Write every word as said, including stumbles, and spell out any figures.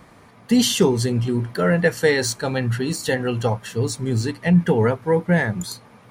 These shows include current affairs commentaries, general talk shows, music, and Torah programs.